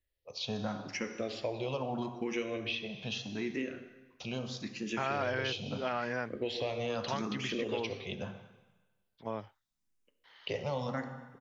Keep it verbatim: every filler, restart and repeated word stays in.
Şeyden uçaklar sallıyorlar. Orada kocaman bir şeyin peşindeydi ya. Hatırlıyor musun? İkinci Ha filmin evet, başında. aynen. Bak, o sahneyi Tank hatırladım. gibi Şimdi o da şık oldu. çok iyiydi. Var. Genel olarak